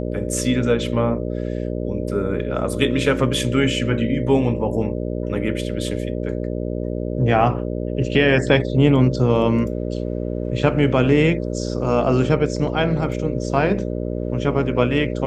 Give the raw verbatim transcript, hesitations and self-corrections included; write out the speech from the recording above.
dein Ziel, sag ich mal. Und äh, ja, also red mich einfach ein bisschen durch über die Übung und warum. Und dann gebe ich dir ein bisschen Feedback. Ja, ich gehe jetzt gleich trainieren und ähm, ich habe mir überlegt, äh, also ich habe jetzt nur eineinhalb Stunden Zeit und ich habe halt überlegt,